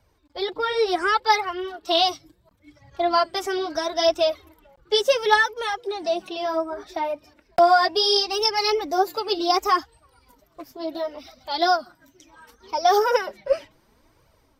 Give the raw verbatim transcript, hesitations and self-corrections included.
बिल्कुल यहाँ पर हम थे, फिर वापस हम घर गए थे। पीछे व्लॉग में आपने देख लिया होगा शायद। तो अभी देखिए मैंने अपने दोस्त को भी लिया था उस वीडियो में। Hello hello